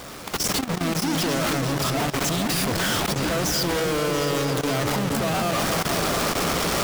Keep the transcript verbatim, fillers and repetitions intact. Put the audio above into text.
Ce qui est musique à votre actif, on passe euh, de la compa